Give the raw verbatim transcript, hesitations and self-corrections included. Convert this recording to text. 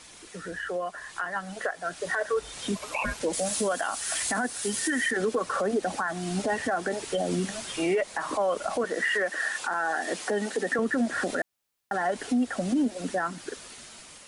就是说啊，让您转到其他州去做工作的。然后其次是，如果可以的话，你应该是要跟呃移民局，然后或者是啊、呃、跟这个州政府来批同意您这样子。